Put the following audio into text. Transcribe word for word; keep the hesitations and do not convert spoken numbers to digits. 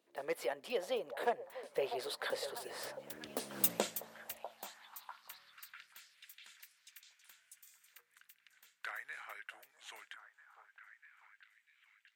damit sie an dir sehen können, wer Jesus Christus ist. Deine Haltung sollte